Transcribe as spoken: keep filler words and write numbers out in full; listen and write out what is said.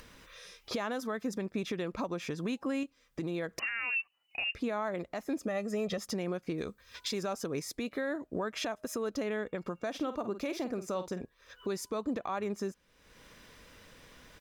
Kiana's work has been featured in Publishers Weekly, The New York Times, P R, and Essence Magazine, just to name a few. She's also a speaker, workshop facilitator, and professional publication consultant who has spoken to audiences